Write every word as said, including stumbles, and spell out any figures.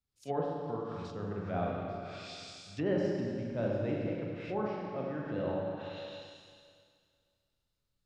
forced for conservative values. This is because they take a portion of your bill